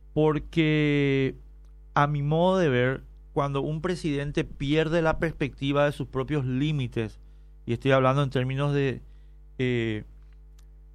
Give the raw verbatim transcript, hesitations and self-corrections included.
porque a mi modo de ver, cuando un presidente pierde la perspectiva de sus propios límites, y estoy hablando en términos de eh,